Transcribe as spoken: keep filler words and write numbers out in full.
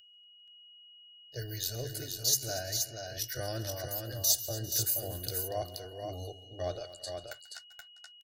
The resultant slag is drawn off and spun to form the rock wool product.